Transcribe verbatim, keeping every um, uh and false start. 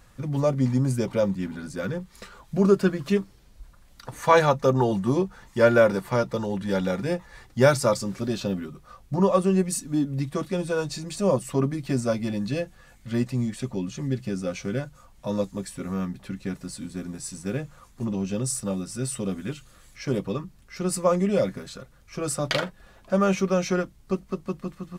Bunlar bildiğimiz deprem diyebiliriz yani. Burada tabii ki fay hatlarının olduğu yerlerde, fay hatlarının olduğu yerlerde yer sarsıntıları yaşanabiliyordu. Bunu az önce biz bir dikdörtgen üzerinden çizmiştim ama soru bir kez daha gelince reytingi yüksek olduğu için bir kez daha şöyle anlatmak istiyorum. Hemen bir Türkiye haritası üzerinde sizlere. Bunu da hocanız sınavda size sorabilir. Şöyle yapalım. Şurası Van Gölü ya arkadaşlar. Şurası Hatay. Hemen şuradan şöyle pıt pıt pıt pıt pıt pıt